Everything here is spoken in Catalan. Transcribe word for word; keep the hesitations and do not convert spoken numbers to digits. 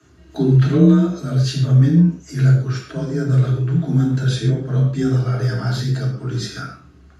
Controla l'arxivament i la custòdia de la documentació pròpia de l'àrea bàsica policial.